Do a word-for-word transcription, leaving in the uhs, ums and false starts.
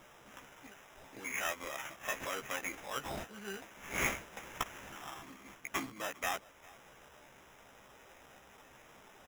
we have a, a firefighting force. Mm-hmm. Um, but that